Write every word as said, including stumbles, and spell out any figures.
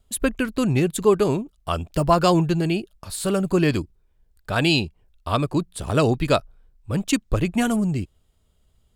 ఇన్స్ట్రక్టర్తో నేర్చుకోవటం అంత బాగా ఉంటుందని అస్సలనుకోలేదు, కానీ ఆమెకు చాలా ఓపిక, మంచి పరిజ్ఞానం ఉంది.